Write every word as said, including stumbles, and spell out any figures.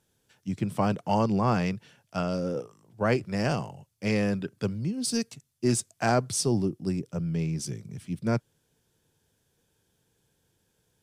you can find online uh, right now. And the music is absolutely amazing. If you've not